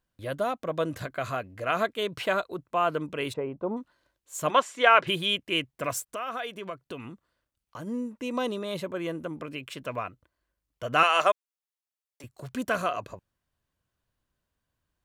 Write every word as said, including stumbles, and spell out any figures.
यदा प्रबन्धकः ग्राहकेभ्यः उत्पादं प्रेषयितुं समस्याभिः ते त्रस्ताः इति वक्तुम् अन्तिमनिमेषपर्यन्तं प्रतीक्षितवान् तदा अहम् अतिकुपितः अभवम्।